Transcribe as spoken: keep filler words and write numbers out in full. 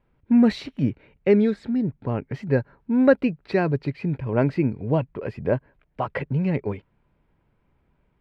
ꯃꯁꯤꯒꯤ ꯑꯦꯃ꯭ꯌꯨꯁꯃꯦꯟꯠ ꯄꯥꯔꯛ ꯑꯁꯤꯗ ꯃꯇꯤꯛ ꯆꯥꯕ ꯆꯦꯛꯁꯤꯟ ꯊꯧꯔꯥꯡꯁꯤꯡ ꯋꯥꯠꯄ ꯑꯁꯤꯗ ꯄꯥꯈꯠꯅꯤꯡꯉꯥꯏ ꯑꯣꯏ ꯫